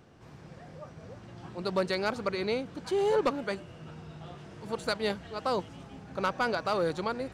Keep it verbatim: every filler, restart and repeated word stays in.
Untuk boncengar seperti ini kecil banget footstepnya, nggak tahu kenapa nggak tahu ya, cuman ini